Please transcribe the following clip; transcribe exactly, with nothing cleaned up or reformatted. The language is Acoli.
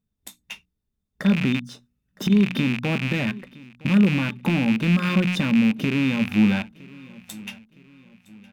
Kabic tye i kin pot dek ma lumak kongo gimaro camo ki ringo abula.